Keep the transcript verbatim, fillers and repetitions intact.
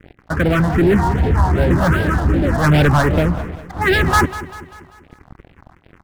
करवाने के लिए हमारे भाई साहब